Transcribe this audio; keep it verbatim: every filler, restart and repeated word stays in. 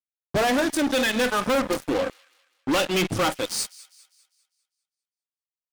But I heard something I never heard before. Let me preface.